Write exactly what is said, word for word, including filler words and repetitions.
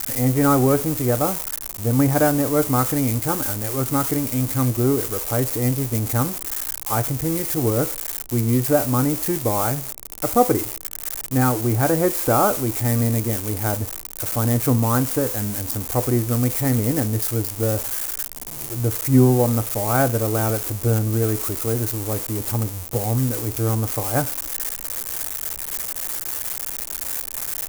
Angie and I working together. Then we had our network marketing income. Our network marketing income grew. It replaced Angie's income. I continued to work. We used that money to buy a property. Now, we had a head start. We came in again. We had a financial mindset and, and some properties when we came in, and this was the the fuel on the fire that allowed it to burn really quickly. This was like the atomic bomb that we threw on the fire.